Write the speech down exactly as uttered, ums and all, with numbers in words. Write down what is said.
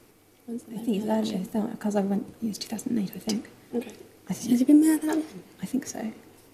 I think it's earlier, because I went, it was two thousand eight, I think. Okay. I think, Has he been there that long? I think so.